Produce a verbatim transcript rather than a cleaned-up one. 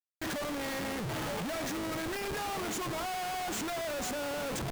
کنی یه جور میدم تو بس نرسد